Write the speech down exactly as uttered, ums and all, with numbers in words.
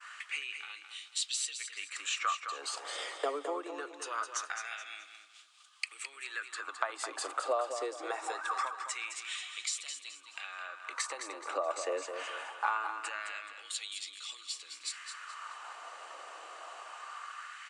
and specifically constructors. Now we've already looked at um, we've already looked at the basics of classes, methods, properties, extending uh, extending classes, and um, also using constants.